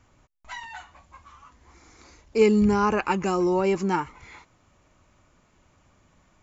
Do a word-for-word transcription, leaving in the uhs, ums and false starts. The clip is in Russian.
эльнара агалоевна